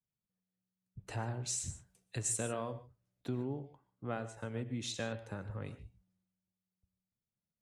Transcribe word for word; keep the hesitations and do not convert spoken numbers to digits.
ترس، اضطراب، دروغ و از همه بیشتر تنهایی.